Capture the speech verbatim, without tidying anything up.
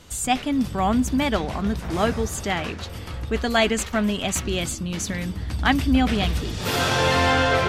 second bronze medal on the global stage. With the latest from the S B S newsroom, I'm Camille Bianchi.